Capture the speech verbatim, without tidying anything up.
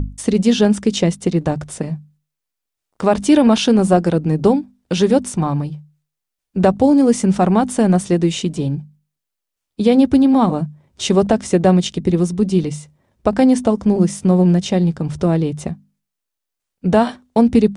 среди женской части редакции. Квартира, машина, загородный дом, живет с мамой. Дополнилась информация на следующий день. Я не понимала, чего так все дамочки перевозбудились, пока не столкнулась с новым начальником в туалете. Да, он перепутал.